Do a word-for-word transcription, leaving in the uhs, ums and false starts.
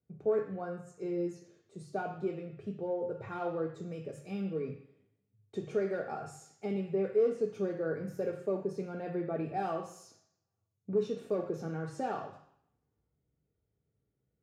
important ones is to stop giving people the power to make us angry, to trigger us. And if there is a trigger, instead of focusing on everybody else, we should focus on ourselves.